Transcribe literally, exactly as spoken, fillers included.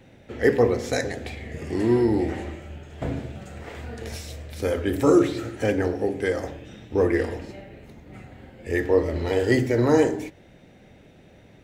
April the second. Ooh. seventy-first Annual Hotel Rodeo. April the eighth and ninth.